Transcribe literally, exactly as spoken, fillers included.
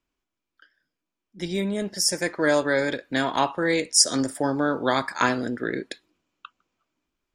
The Union Pacific Railroad now operates on the former Rock Island route.